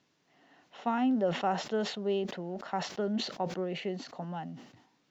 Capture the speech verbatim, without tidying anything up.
Find The fastest Way to Customs Operations Command